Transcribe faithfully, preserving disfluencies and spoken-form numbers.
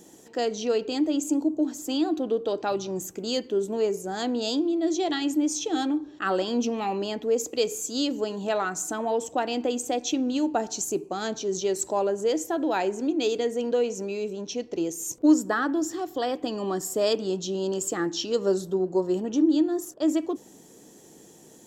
de oitenta e cinco por cento do total de inscritos no exame em Minas Gerais neste ano, além de um aumento expressivo em relação aos quarenta e sete mil participantes de escolas estaduais mineiras em dois mil e vinte e três. Os dados refletem uma série de iniciativas do governo de Minas executadas